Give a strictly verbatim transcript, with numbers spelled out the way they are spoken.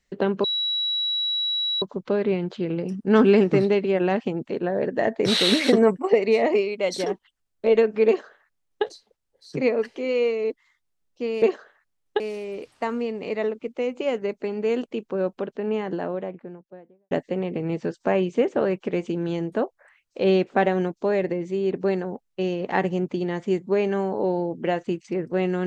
tampoco podría en Chile. No le entendería a la gente, la verdad, entonces no podría vivir allá. Pero creo, creo que, que eh, también era lo que te decía, depende del tipo de oportunidad laboral que uno pueda llegar a tener en esos países o de crecimiento, eh, para uno poder decir, bueno, eh, Argentina sí es bueno o Brasil sí es bueno.